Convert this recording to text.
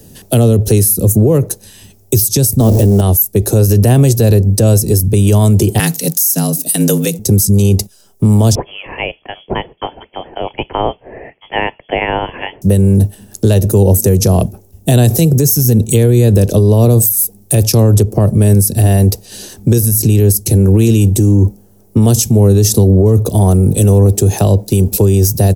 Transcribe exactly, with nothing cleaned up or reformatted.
another place of work, it's just not enough, because the damage that it does is beyond the act itself, and the victims need much been let go of their job. And I think this is an area that a lot of H R departments and business leaders can really do much more additional work on in order to help the employees that